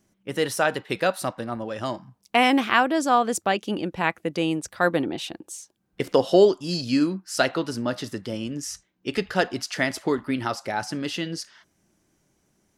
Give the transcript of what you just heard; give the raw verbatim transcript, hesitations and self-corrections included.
if they decide to pick up something on the way home. And how does all this biking impact the Danes' carbon emissions? If the whole E U cycled as much as the Danes, it could cut its transport greenhouse gas emissions